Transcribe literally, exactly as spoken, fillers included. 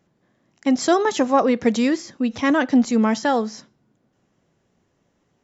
And so much of what we produce we cannot consume ourselves.